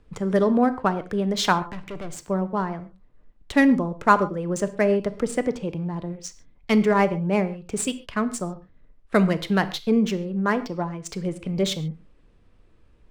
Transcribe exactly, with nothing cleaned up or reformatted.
and a little more quietly in the shop after this for a while. Turnbull probably was afraid of precipitating matters, and driving Mary to seek counsel, from which much injury might arise to his condition.